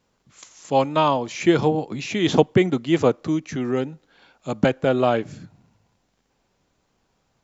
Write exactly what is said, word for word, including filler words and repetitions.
For now, she, ho- she is hoping to give her two children a better life.